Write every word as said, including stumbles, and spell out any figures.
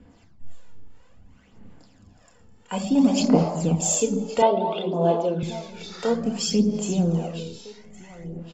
Афиночка, я всегда люблю молодежь. Что ты все делаешь?